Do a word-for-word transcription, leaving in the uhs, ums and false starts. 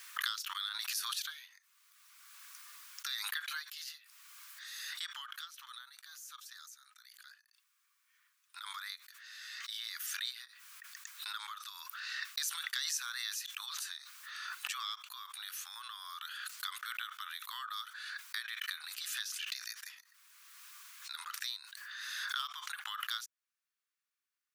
Podcast بنانے کی سوچ رہے ہیں تو اینکر ٹرائی کیجیے. یہ پوڈکاسٹ بنانے کا سب سے آسان طریقہ ہے. نمبر ایک، یہ فری ہے. نمبر دو، اس میں کئی سارے ایسے ٹولز ہیں جو آپ کو اپنے فون اور کمپیوٹر پر ریکارڈ اور ایڈٹ کرنے کی فیسلٹی دیتے ہیں. نمبر تین، آپ اپنے پوڈکاسٹ